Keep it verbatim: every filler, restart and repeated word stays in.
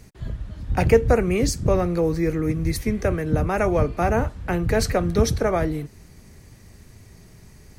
Aquest permís poden gaudir-lo indistintament la mare o el pare en cas que ambdós treballin.